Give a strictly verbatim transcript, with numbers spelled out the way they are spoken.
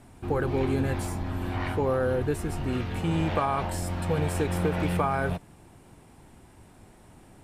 portable units. For this is the P-Box twenty-six fifty-five.